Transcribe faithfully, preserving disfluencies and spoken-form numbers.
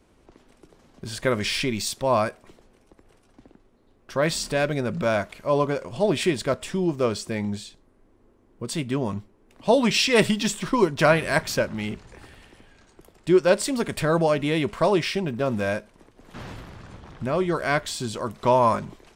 This is kind of a shitty spot. Try stabbing in the back. Oh, look at that. Holy shit, it's got two of those things. What's he doing? Holy shit, he just threw a giant axe at me. Dude, that seems like a terrible idea. You probably shouldn't have done that. Now your axes are gone.